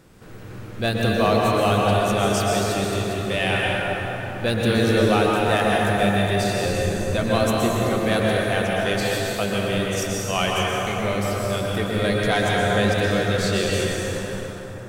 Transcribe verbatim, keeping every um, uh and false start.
Vento bakfulan cezası meçhul bear. Vento is a lot that has been initiated. The most typical vento has fish under its light. It goes on different kinds of vegetable dishes.